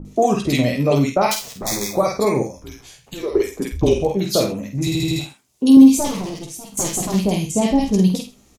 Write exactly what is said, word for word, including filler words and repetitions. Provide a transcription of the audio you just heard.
Ultime novità dalle quattro ruote. Dopo il salone di... Il Ministero della Giustizia statunitense ha aperto un'inchiesta